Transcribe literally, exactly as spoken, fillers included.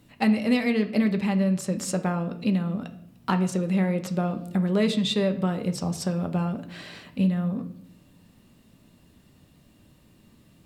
And in their interdependence, it's about, you know, obviously with Harry, it's about a relationship, but it's also about, you know,